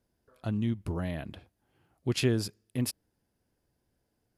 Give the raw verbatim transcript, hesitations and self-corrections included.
a new brand, which is in-